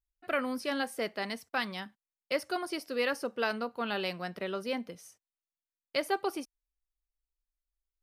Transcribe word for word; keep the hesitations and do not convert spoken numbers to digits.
pronuncian la Z en España, es como si estuviera soplando con la lengua entre los dientes. Esa posición